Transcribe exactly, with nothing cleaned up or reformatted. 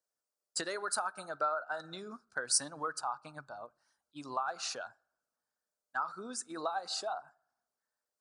Today we're talking about a new person. We're talking about Elisha. Now, who's Elisha?